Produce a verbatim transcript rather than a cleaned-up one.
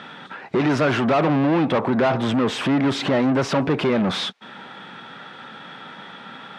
Eles ajudaram muito a cuidar dos meus filhos que ainda são pequenos.